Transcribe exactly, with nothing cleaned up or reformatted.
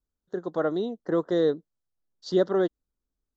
eléctrico para mí, creo que sí aprovecho